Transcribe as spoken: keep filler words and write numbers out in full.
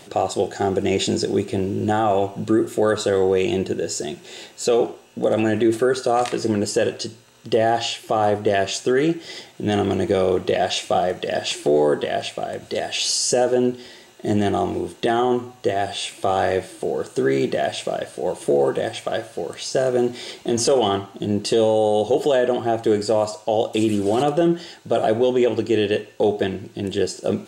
possible combinations that we can now brute force our way into this thing. So what I'm going to do first off is I'm going to set it to dash five dash three, and then I'm going to go dash five dash four, dash five dash seven, and then I'll move down dash five four three, dash five four four, dash five four seven, and so on until hopefully I don't have to exhaust all eighty-one of them, but I will be able to get it open in just a